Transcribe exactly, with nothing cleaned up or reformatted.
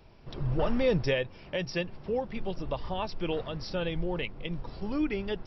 One man dead and sent four people to the hospital on Sunday morning, including a